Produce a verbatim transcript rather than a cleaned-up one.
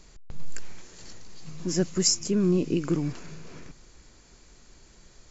запусти мне игру